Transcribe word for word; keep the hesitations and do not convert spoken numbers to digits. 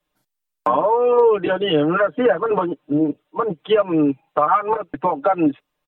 โอ้เดี๋ยวนี้รัสเซียมันบ่มันเกี่ยมทหารมันป้องกัน